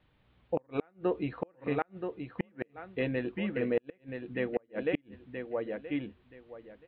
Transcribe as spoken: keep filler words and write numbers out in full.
Orlando y Jorge, Orlando y Jorge en el Emelec en el de Guayaquil, de Guayaquil, de Guayaquil.